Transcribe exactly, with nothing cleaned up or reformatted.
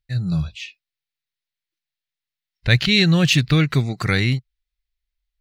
ночь. Такие ночи только в Украине.